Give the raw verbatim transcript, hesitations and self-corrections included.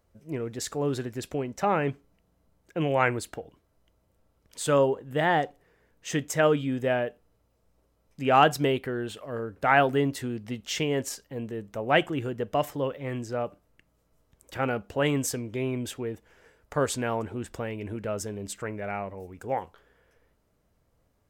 you know, disclose it at this point in time, and the line was pulled. So that should tell you that the odds makers are dialed into the chance and the, the likelihood that Buffalo ends up kind of playing some games with personnel and who's playing and who doesn't, and string that out all week long.